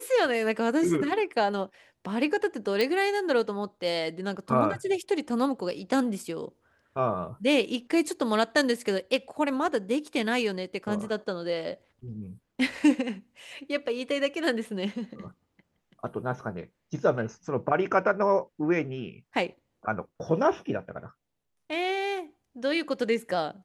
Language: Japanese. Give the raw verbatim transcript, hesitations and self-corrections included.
すよね。なんか私、うん。誰かあの、バリカタってどれぐらいなんだろうと思って、で、なんか友はい。達で一人頼む子がいたんですよ。あで、一回ちょっともらったんですけど、え、これまだできてないよねってあ、ああ、感じだったので、うん。やっぱ言いたいだけなんですね。あと、なんすかね、実はね、そのバリカタの上に、はい。あの、粉吹きだったかな。えー、どういうことですか？